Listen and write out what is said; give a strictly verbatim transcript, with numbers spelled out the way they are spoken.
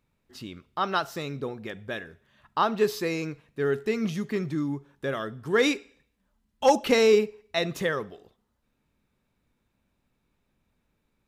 team. I'm not saying don't get better. I'm just saying there are things you can do that are great, okay, and terrible.